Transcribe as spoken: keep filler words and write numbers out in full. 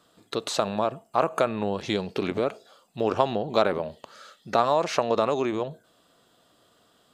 tot sangmar arkanno hiong tulibar murhammo garebong dangor songgodano guribong